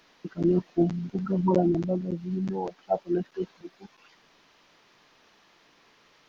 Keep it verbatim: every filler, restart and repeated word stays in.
kumenyekana ku mbuga nkoranyambaga zirimo WhatsApp na Facebook